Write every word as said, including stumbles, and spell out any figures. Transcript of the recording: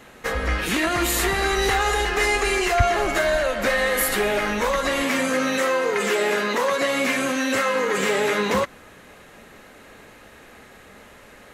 You should know that, baby, you're the best. Yeah, more than you know. Yeah, more than you know. Yeah, more.